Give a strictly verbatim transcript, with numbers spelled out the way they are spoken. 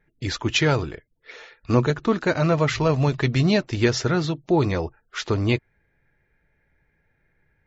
и скучала ли. Но как только она вошла в мой кабинет, я сразу понял, что не